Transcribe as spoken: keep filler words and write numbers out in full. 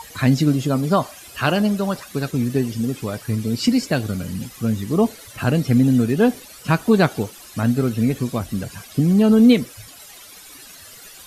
간식을 주시면서 다른 행동을 자꾸 자꾸 유도해 주시는 게 좋아요. 그 행동이 싫으시다 그러면요. 그런 식으로 다른 재밌는 놀이를 자꾸 자꾸 만들어 주는 게 좋을 것 같습니다. 자, 김연우님.